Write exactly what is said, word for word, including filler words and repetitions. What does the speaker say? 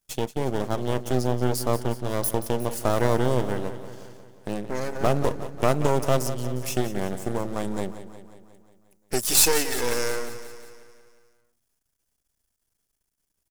şey yapıyor böyle. Hem ne yapacağız böyle sağ tarafında veya sol tarafında fare arıyor ya böyle. Yani ben de ben de o tarz gibi bir şeyim yani. Full online'dayım. Peki şey ee...